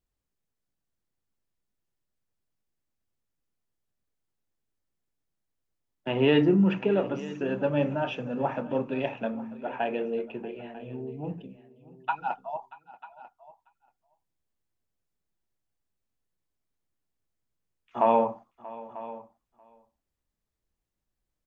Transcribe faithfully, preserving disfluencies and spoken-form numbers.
هي دي المشكلة، بس ده ما يمنعش إن الواحد برضه يحلم بحاجة زي كده يعني، وممكن يحقق. اه اه اه